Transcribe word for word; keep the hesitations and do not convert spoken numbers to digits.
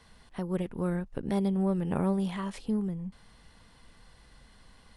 I would it were, but men and women are only half human.